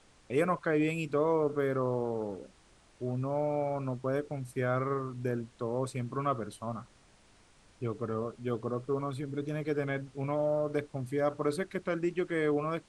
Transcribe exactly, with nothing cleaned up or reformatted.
ella nos cae bien y todo, pero uno no puede confiar del todo siempre en una persona. Yo creo, yo creo que uno siempre tiene que tener, uno desconfía, por eso es que está el dicho que uno des-